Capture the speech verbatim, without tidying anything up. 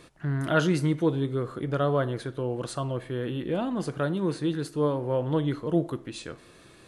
О жизни и подвигах и дарованиях святого Варсонофия и Иоанна сохранилось свидетельство во многих рукописях.